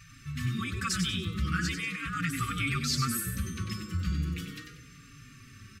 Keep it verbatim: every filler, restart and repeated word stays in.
もう一箇所に同じメールアドレスを入力します。